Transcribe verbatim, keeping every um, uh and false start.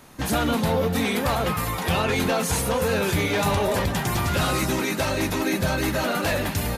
مردیوار یاری دست و بغیاو داری دوری داری دوری داری داره